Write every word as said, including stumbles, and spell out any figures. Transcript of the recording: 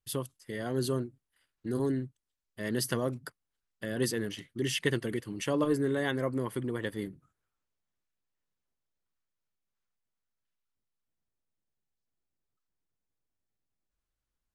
مايكروسوفت، هي امازون، نون، آه، نستا باج، آه، ريز انرجي. دول الشركات اللي متارجتهم ان شاء الله باذن الله، يعني ربنا يوفقنا واحنا فيهم.